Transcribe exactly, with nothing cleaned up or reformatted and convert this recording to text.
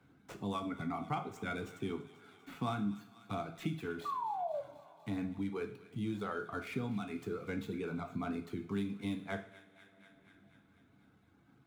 along with our nonprofit status, to fund uh, teachers. And we would use our, our show money to eventually get enough money to bring in ex-